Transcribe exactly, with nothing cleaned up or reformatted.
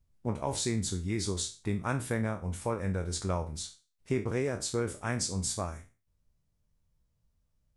und Aufsehen zu Jesus, dem Anfänger und Vollender des Glaubens. Hebräer zwölf, eins und zwei.